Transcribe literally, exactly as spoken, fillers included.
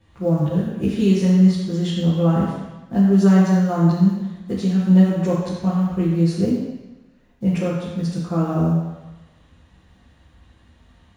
wonder, if he is in this position of life and resides in London, that you have never dropped upon him previously?" interrupted Mister Carlyle.